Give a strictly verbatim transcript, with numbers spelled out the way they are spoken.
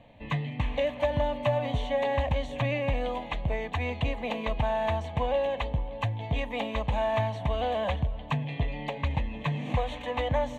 If the love that we share is real, baby, give me your password. Give me your password. First to me,